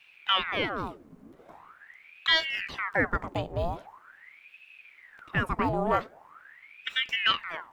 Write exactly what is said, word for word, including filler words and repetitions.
เออปกติดิถ้าจะไปรู้ล่ะ